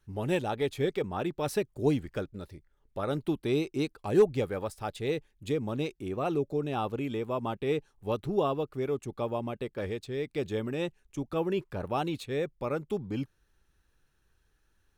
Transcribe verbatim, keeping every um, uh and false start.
મને લાગે છે કે મારી પાસે કોઈ વિકલ્પ નથી, પરંતુ તે એક અયોગ્ય વ્યવસ્થા છે જે મને એવા લોકોને આવરી લેવા માટે વધુ આવકવેરો ચૂકવવા માટે કહે છે કે જેમણે ચૂકવણી કરવાની છે પરંતુ બિલકુલ